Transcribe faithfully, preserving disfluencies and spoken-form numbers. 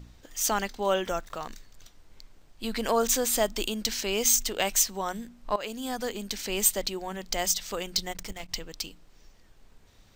sonic world dot com. You can also set the interface to X one or any other interface that you want to test for internet connectivity.